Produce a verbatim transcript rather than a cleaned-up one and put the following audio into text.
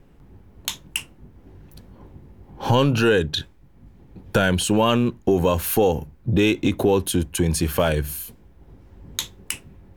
hundred times one over four dey equal to twenty-five.